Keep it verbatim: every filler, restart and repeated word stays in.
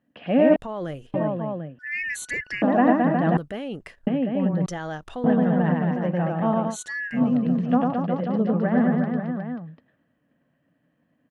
Polly. Down the bank. Della Polly. They got off. Stopped a bit to look around.